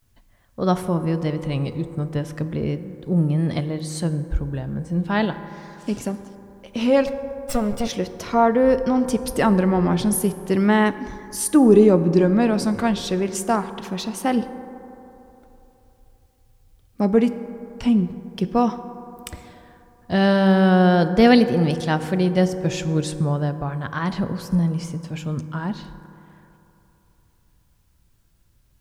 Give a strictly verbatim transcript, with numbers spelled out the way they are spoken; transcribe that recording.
Og da får vi jo det vi trenger uten at det skal bli ungen eller søvnproblemen sin feil. Da. Ikke sant? Helt sånn til slutt, har du noen tips til andre mammaer som sitter med store jobbdrømmer og som kanskje vil starte for seg selv? Hva bør de tenke på? Uh, det var litt innviklet, fordi det spørs hvor små det barnet er, og hvordan den livssituasjonen er.